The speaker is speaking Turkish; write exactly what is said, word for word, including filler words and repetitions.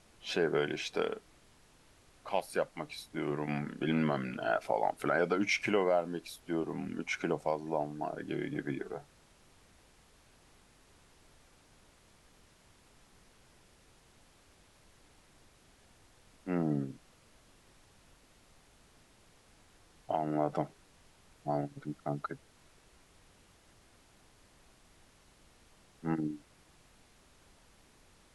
Şey böyle işte kas yapmak istiyorum bilmem ne falan filan ya da üç kilo vermek istiyorum, üç kilo fazlam var gibi gibi gibi. Hmm, anladım. Anladım kanka. Hmm.